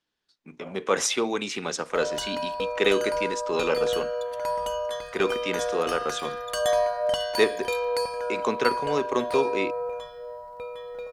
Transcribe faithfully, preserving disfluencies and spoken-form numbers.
Me me pareció buenísima esa frase, sí, y, y creo que tienes toda la razón. Creo que tienes toda la razón. De- de- encontrar como de pronto eh,